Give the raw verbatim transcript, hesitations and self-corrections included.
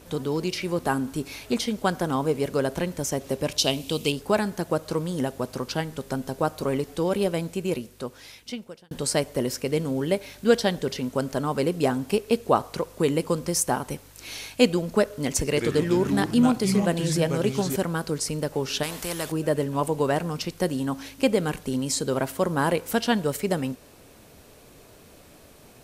dodici votanti, il cinquantanove virgola trentasette per cento dei quarantaquattromilaquattrocentottantaquattro elettori aventi diritto, cinquecentosette le schede nulle, duecentocinquantanove le bianche e quattro quelle contestate. E dunque, nel segreto dell'urna, i montesilvanesi hanno riconfermato il sindaco uscente alla guida del nuovo governo cittadino che De Martinis dovrà formare facendo affidamento